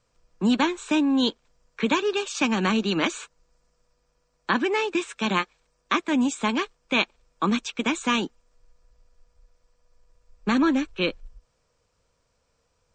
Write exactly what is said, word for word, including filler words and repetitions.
にばん線に下り列車が参ります。危ないですから後に下がってお待ちください。まもなく